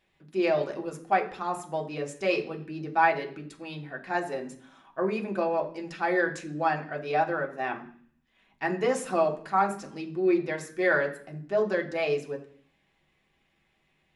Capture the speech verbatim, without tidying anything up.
field, it was quite possible the estate would be divided between her cousins, or even go entire to one or the other of them. And this hope constantly buoyed their spirits and filled their days with